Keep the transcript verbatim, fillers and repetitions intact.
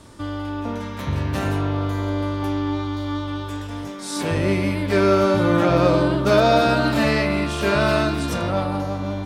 Savior of the nations come.